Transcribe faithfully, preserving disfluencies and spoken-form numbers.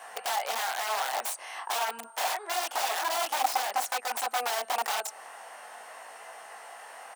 in our own lives. Um, but I'm really keen, I'm really keen to, to speak on something that I think God's